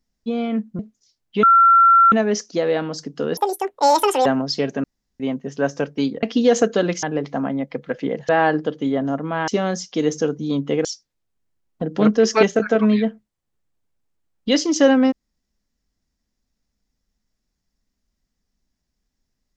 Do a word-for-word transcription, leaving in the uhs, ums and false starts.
Bien. Y una vez que ya veamos que todo está listo, eh, damos ciertos ingredientes, las tortillas. Aquí ya está tu elección el tamaño que prefieras. Tal, tortilla normal, si quieres tortilla integral. El punto es que esta tornilla, yo sinceramente